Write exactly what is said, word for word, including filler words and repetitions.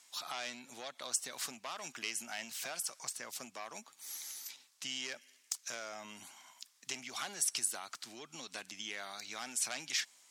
ein Wort aus der Offenbarung lesen, ein Vers aus der Offenbarung, die ähm, dem Johannes gesagt wurden oder die Johannes reingeschrieben